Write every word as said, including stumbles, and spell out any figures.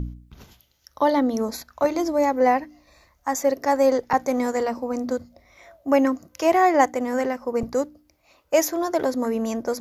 Hola amigos, hoy les voy a hablar acerca del Ateneo de la Juventud. Bueno, ¿qué era el Ateneo de la Juventud? Es uno de los movimientos